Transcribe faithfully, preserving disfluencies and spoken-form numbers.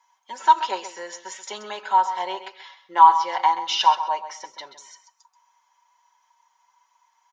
In some cases, the sting may cause headache, nausea, and shock-like symptoms.